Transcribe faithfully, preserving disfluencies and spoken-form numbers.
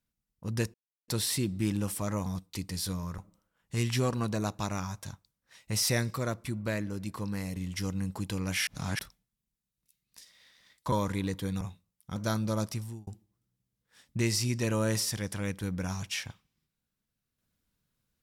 Ho detto sì, Bill, lo farò, Otti tesoro. È il giorno della parata e sei ancora più bello di com'eri il giorno in cui t'ho lasciato. Corri le tue no, guardando la tivù. Desidero essere tra le tue braccia.